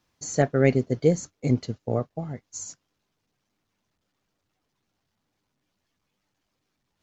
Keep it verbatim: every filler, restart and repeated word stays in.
separated the disc into four parts.